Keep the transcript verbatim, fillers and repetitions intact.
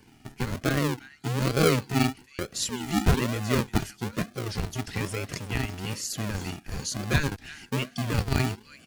Quentin, il aura été euh, suivi par les médias parce qu'il est aujourd'hui très intriguant et bien situé dans les euh, sondages, mais il aura